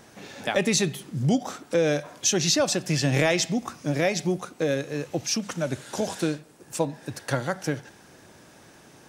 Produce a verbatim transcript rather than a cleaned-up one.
Ja. Het is het boek, uh, zoals je zelf zegt, het is een reisboek. Een reisboek uh, uh, op zoek naar de krochten van het karakter